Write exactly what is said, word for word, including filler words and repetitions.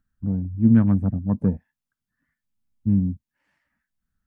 그래, 유명한 사람 어때? 음.